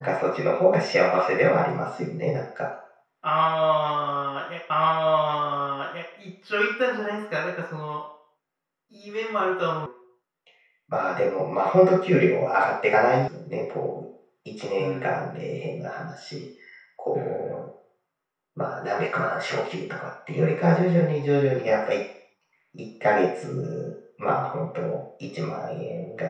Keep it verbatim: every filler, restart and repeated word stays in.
なんかそっちの方が幸せではありますよね、なんか。あー、え、あー、いや、一長一短じゃないですか。なんかその、いい面もあるとは思う。まあでも、まあ本当給料上がっていかないですよね。こう、一うん、年間で変な話、うん、こう、まあ何百万昇給とかっていうよりかは徐々に徐々にやっぱりいっかげつ、まあ本当いちまん円が